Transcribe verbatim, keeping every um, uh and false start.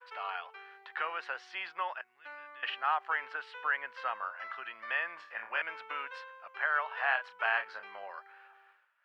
style. Tecovas has seasonal and limited edition offerings this spring and summer, including men's and women's boots, apparel, hats, bags, and more.